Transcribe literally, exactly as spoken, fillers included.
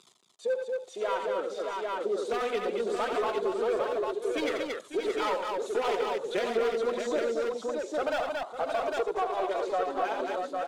See, I heard, who was starring in the new psychological thriller, Fear, which is out Friday, January twenty-sixth. Coming up, coming up, coming up, coming up,